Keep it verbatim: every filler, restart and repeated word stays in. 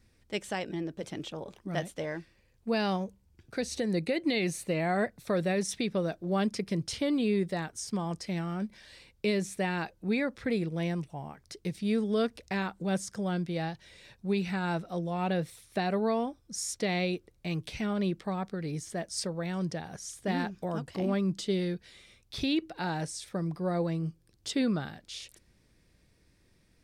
the excitement and the potential right. that's there. Well, Kristen, the good news there for those people that want to continue that small town is that we are pretty landlocked. If you look at West Columbia, we have a lot of federal, state, and county properties that surround us that mm, are okay. going to keep us from growing too much.